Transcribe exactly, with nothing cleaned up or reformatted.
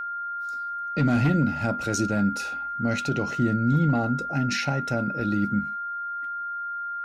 Immerhin, Herr Präsident, möchte doch hier niemand ein Scheitern erleben.